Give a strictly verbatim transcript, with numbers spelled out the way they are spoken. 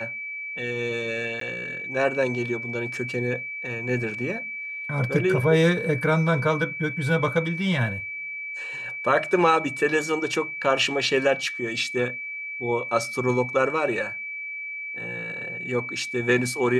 e, nereden geliyor, bunların kökeni e, nedir diye. Artık Öyle kafayı ekrandan kaldırıp gökyüzüne bakabildin yani. baktım abi, televizyonda çok karşıma şeyler çıkıyor. İşte bu astrologlar var ya, e, yok işte Venüs oraya